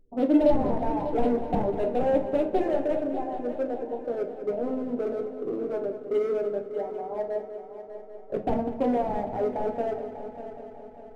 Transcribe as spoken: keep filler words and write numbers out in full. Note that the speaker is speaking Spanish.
Es la, la, la nostalgia, pero después por el otro fundamentalmente lo que se estoy escribiendo, lo escribo, lo escribo, lo escribo, estamos como al alcance de